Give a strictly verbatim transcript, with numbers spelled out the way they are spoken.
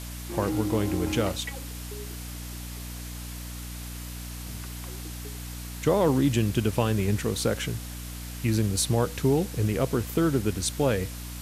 part we're going to adjust. Draw a region to define the intro section. Using the Smart tool in the upper third of the display,